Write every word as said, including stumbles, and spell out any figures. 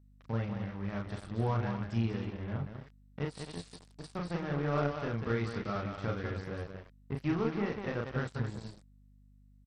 playing there. We have just one idea, you know? It's just it's something that we all have to embrace about each other, is that if you look at, at a person's